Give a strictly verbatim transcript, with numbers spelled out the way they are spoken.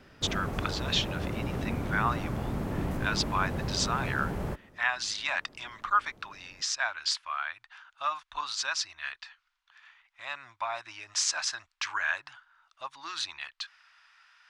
possession of anything valuable as by the desire, as yet imperfectly satisfied, of possessing it, and by the incessant dread of losing it.